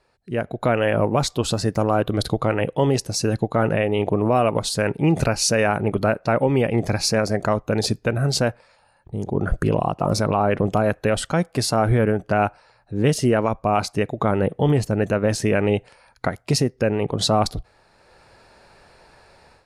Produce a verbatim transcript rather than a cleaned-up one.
ja kukaan ei ole vastuussa siitä laitumista, kukaan ei omista sitä, kukaan ei niin kuin valvo sen intressejä niin kuin, tai, tai omia intressejä sen kautta, niin sittenhän se niin kuin pilataan se laidun. Tai että jos kaikki saa hyödyntää vesiä vapaasti ja kukaan ei omista niitä vesiä, niin kaikki sitten niin kuin saastut.